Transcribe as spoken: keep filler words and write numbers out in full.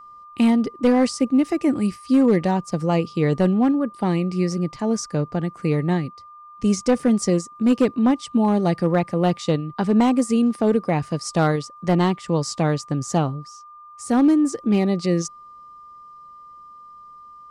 And there are significantly fewer dots of light here than one would find using a telescope on a clear night. These differences make it much more like a recollection of a magazine photograph of stars than actual stars themselves. Selmans manages